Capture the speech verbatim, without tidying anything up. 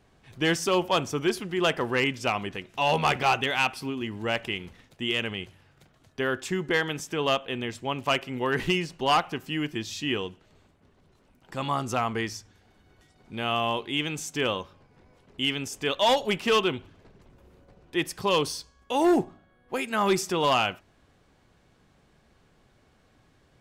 They're so fun. So this would be like a rage zombie thing. Oh my god, they're absolutely wrecking the enemy. There are two bearmen still up, and there's one Viking warrior. He's blocked a few with his shield. Come on, zombies. No, even still. Even still. Oh, we killed him. It's close. Oh, wait, no, he's still alive.